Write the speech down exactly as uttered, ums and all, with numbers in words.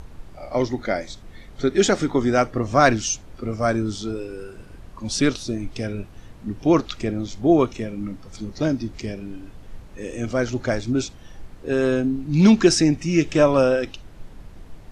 aos locais. Portanto, eu já fui convidado para vários, para vários uh, concertos, em, quer no Porto, quer em Lisboa, quer no Pavilhão Atlântico, quer uh, em vários locais, mas uh, nunca senti aquela...